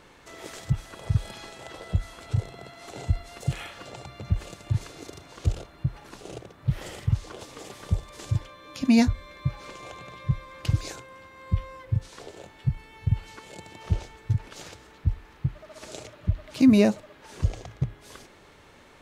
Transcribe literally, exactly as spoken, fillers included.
Come here. Come here. Come here.